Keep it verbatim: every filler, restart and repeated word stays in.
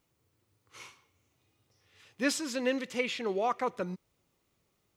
This is an invitation to walk out the